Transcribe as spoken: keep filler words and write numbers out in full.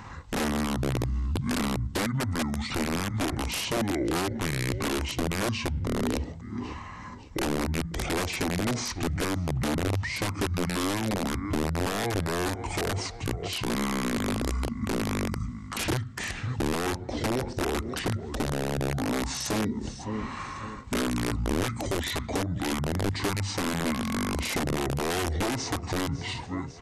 indevævstalenterne sidder oppe i deres næsebor, og når de presser luft igennem dem, så kan de lave et meget, meget kraftigt klik, meget kortvarigt klik på nogle få mikrosekunder i nogle tilfælde, som er meget højfrekvent.